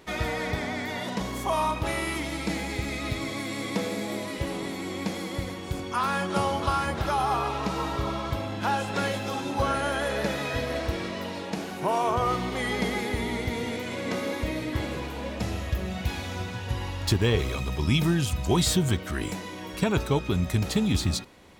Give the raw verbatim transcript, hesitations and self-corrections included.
For me, I know my God has made the way for me. Today on the Believer's Voice of Victory, Kenneth Copeland continues his